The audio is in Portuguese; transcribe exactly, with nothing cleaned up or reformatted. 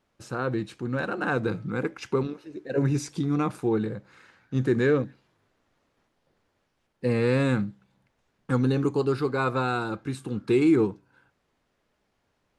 sabe? Tipo, não era nada, não era tipo, um- era um risquinho na folha, entendeu? É, eu me lembro quando eu jogava Priston Tale.